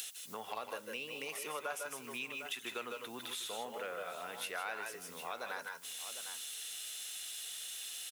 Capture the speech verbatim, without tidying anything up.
Não roda nem, nem se rodasse no mínimo, te ligando tudo, sombra, anti-aliasing, não roda nada.